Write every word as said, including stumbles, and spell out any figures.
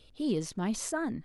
He is my son.